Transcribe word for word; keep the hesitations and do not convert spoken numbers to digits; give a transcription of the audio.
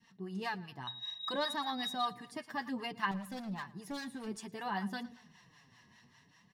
또 이해합니다. 그런 상황에서 교체 카드 왜 다 안 썼냐? 이 선수 왜 제대로 안 썼냐?